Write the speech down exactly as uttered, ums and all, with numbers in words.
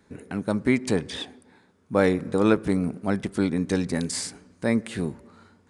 and competed by developing multiple intelligence. Thank you.